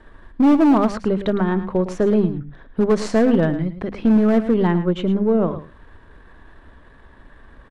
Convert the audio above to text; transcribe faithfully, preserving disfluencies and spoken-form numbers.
Near the mosque lived a man called Salim, who was so learned that he knew every language in the world.